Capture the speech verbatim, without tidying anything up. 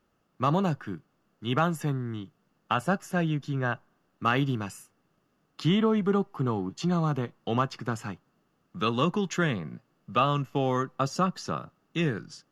まもなくにばん線に浅草行きが参ります。黄色いブロックの内側でお待ちください。The local train bound for Asakusa is